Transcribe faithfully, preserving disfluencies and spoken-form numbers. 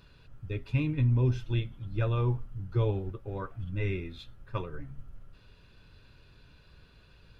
They came in mostly yellow, gold, or maize coloring.